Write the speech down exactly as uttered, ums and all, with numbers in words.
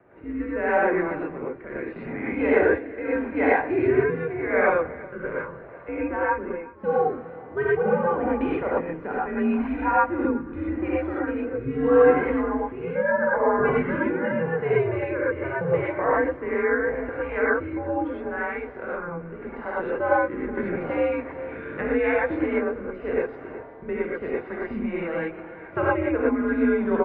Yeah, everyone doesn't look good. Yeah, yeah, he is a hero. Exactly. So, like, what about, like, makeup and stuff? I mean, do you have to do the same sort of makeup you would in normal theater? Or, like, do you use the same makeup, the same artist there, and some hair people, which is nice. Um, you can touch us up, you can do takes, and they actually gave us some tips, makeup tips for T V, like, something that we were doing